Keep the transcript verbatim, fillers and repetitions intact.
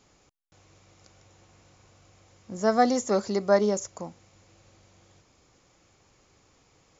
завали свою хлеборезку